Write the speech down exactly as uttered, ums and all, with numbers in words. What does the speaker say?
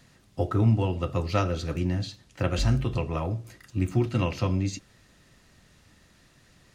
O que un vol de pausades gavines, travessant tot el blau, li furten els somnis